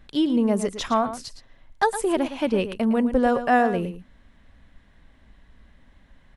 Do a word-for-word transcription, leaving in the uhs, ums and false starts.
Evening as it chanced, Elsie had a headache and went below early.